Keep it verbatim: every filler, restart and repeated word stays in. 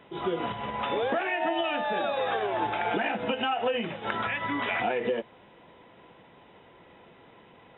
Brian from Lewiston. Last but not least. Right there.